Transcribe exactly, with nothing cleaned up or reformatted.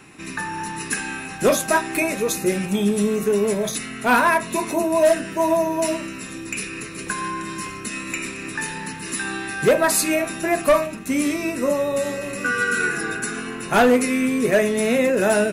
Los vaqueros ceñidos a tu cuerpo, lleva siempre contigo alegría en el alma.